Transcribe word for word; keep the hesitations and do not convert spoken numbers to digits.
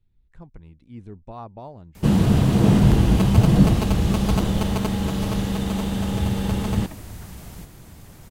accompanied either by Bollinger.